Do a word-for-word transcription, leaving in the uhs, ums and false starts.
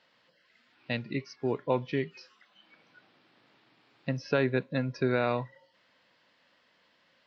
and export object and save it into our